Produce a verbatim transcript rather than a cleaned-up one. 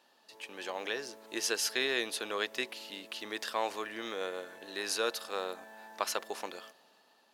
C'est une mesure anglaise et ça serait une sonorité qui, qui mettrait en volume euh, les autres euh, par sa profondeur.